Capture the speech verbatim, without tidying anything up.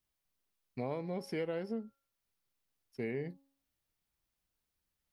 No, no, sí era eso. Sí.